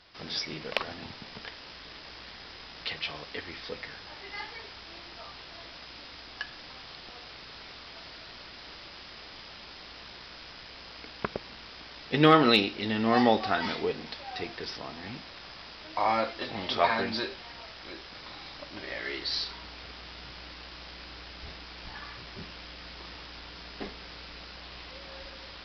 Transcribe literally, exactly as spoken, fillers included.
and just leave it running. Catch all every flicker. And normally, in a normal time, it wouldn't take this long, right? Uh, it mm, depends. It, it varies.